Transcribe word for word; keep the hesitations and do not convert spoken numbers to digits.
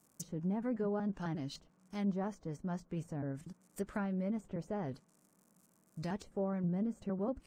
should never go unpunished, and justice must be served, the Prime Minister said. Dutch Foreign Minister Wopke